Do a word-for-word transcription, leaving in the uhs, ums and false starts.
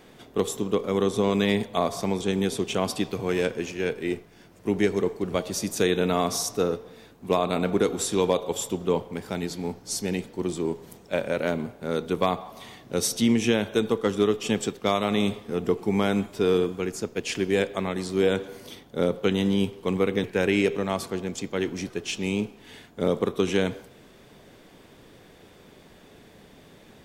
pro vstup do eurozóny a samozřejmě součástí toho je, že i v průběhu roku dva tisíce jedenáct vláda nebude usilovat o vstup do mechanismu směnných kurzů E R M dva. S tím, že tento každoročně předkládaný dokument velice pečlivě analyzuje plnění konvergentérií, je pro nás v každém případě užitečný, protože